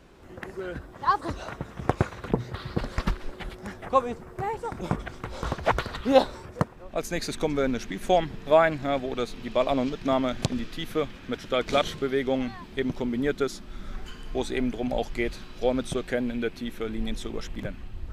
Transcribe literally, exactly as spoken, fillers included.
Komm mit. Hier. Als nächstes kommen wir in eine Spielform rein, ja, wo das, die Ballan- und Mitnahme in die Tiefe mit Stall-Klatsch-Bewegungen eben kombiniert ist, wo es eben darum auch geht, Räume zu erkennen in der Tiefe, Linien zu überspielen.